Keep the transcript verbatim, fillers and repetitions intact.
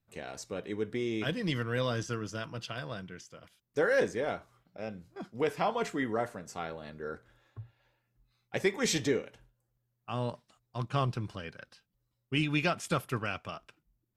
cast, but it would be... I didn't even realize there was that much Highlander stuff. There is, yeah. And with how much we reference Highlander, I think we should do it. I'll I'll contemplate it. We we got stuff to wrap up.